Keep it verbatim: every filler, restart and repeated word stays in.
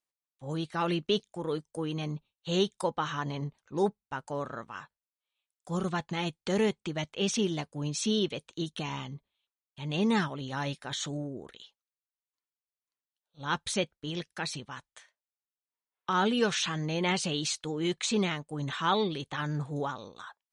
Poika oli pikkuruikkuinen, heikkopahanen, luppakorva. Korvat näet töröttivät esillä kuin siivet ikään, ja nenä oli aika suuri. Lapset pilkkasivat. Aljoshan nenä se istuu yksinään kuin halli tanhualla.